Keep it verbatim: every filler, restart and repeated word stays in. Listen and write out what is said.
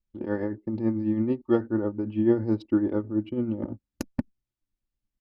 This area contains a unique record of the geohistory of Virginia.